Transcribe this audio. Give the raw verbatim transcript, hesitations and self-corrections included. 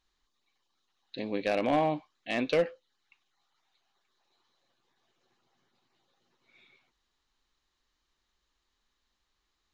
I think we got them all. Enter.